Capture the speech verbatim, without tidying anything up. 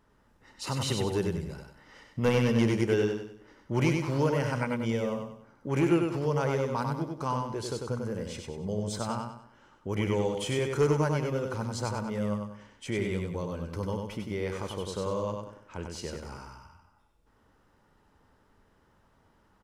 삼십오 절입니다. 너희는 이르기를 우리 구원의 하나님이여 우리를 구원하여 만국 가운데서 건져내시고 모으사 우리로 주의 거룩한 이름을 감사하며 주의 영광을 더 높이게 하소서 할지어다.